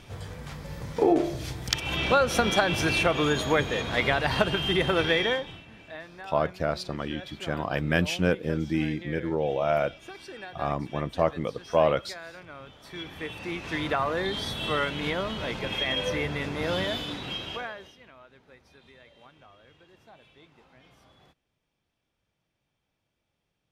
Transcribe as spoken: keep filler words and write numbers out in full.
Oh. Well, sometimes the trouble is worth it. I got out of the elevator. Podcast on my YouTube channel. I mention it in the mid-roll ad um, when I'm talking about the products. Like, I don't know, two fifty, three dollars for a meal, like a fancy Indian meal here. Whereas, you know, other places would be like one dollar, but it's not a big difference.